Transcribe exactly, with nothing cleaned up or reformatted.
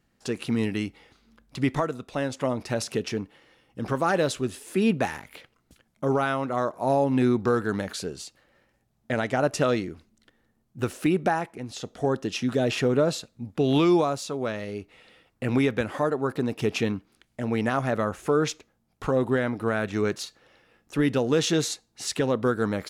community to be part of the Plant Strong Test Kitchen and provide us with feedback around our all-new burger mixes. And I got to tell you, the feedback and support that you guys showed us blew us away, and we have been hard at work in the kitchen, and we now have our first program graduates, three delicious skillet burger mixes.